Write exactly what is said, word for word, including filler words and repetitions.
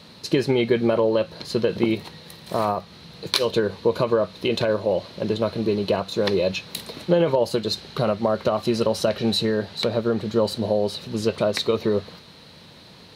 This gives me a good metal lip so that the uh, filter will cover up the entire hole and there's not going to be any gaps around the edge. And then I've also just kind of marked off these little sections here so I have room to drill some holes for the zip ties to go through.